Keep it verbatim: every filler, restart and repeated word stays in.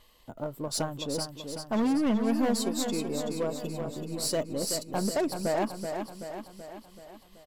of Los Angeles, Los Angeles. and we were in a rehearsal studio working on a new set list, and the bass player